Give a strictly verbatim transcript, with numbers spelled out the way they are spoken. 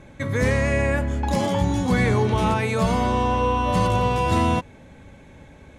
Ver com o eu maior.